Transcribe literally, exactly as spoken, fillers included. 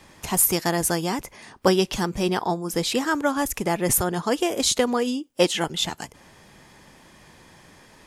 تصدیق رضایت با یک کمپین آموزشی همراه است که در رسانه‌های اجتماعی اجرا می‌شود.